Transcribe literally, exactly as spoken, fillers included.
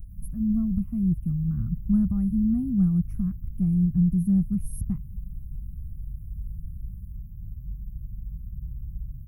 and well-behaved young man, whereby he may well attract, gain, and deserve respect